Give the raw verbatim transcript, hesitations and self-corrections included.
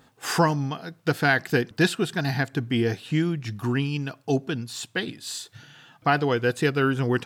from the fact that this was going to have to be a huge green open space. By the way, that's the other reason we're